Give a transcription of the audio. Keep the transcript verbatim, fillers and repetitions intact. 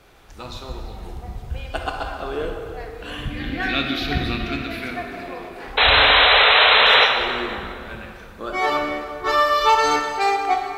Là, sur le robot. Ah oui. Et là, nous sommes en train de faire. Ouais.